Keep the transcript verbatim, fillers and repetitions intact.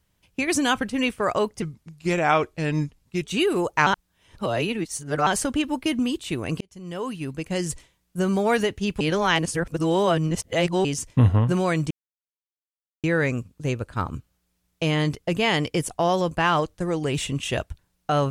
Here's an opportunity for Oak to get out and get you out so people could meet you and get to know you, because the more that people mm-hmm. the more endearing they become. And again, it's all about the relationship of